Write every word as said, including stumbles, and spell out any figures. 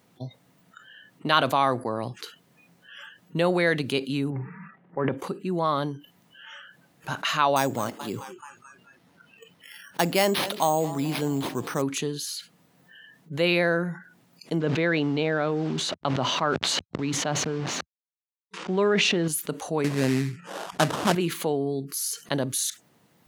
Not of our world. Nowhere to get you or to put you on, but how I want you. Against all reason's reproaches, there, in the very narrows of the heart's recesses, flourishes the poison of heavy folds and obscure